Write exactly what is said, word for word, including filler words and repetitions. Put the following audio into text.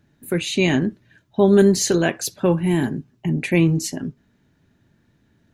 For Xian, Holman selects Po Han and trains him.